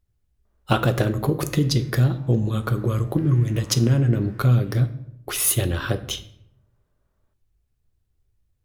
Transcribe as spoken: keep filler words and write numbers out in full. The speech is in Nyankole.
Akatandiko k'okutegyeka omu mwaka gwa rukumi rwenda kinaana na mukaaga kuhisya na hati.